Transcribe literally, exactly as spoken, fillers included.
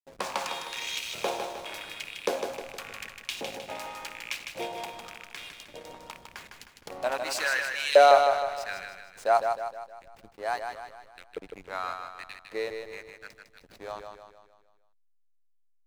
La notizia del día se hace años política que